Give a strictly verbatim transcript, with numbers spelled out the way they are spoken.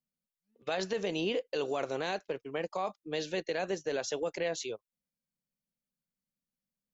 Va esdevenir el guardonat per primer cop més veterà des de la seva creació.